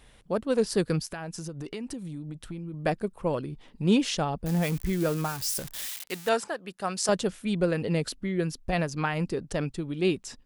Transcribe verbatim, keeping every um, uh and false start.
What were the circumstances of the interview between Rebecca Crawley, nee sharp, and her imperial master? It does not become such a feeble and inexperienced pen as mine to attempt to relate.